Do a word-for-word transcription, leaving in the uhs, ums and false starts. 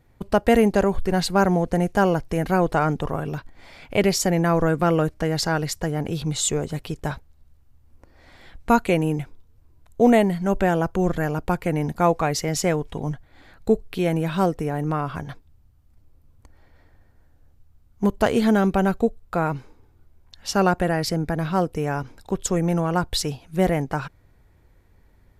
Mutta perintöruhtinas varmuuteni tallattiin rauta-anturoilla. Edessäni nauroi valloittaja saalistajan ihmissyöjä Kita. Pakenin. Unen nopealla purreella pakenin kaukaiseen seutuun, kukkien ja haltiain maahan. Mutta ihanampana kukkaa, salaperäisempänä haltijaa, kutsui minua lapsi verentah.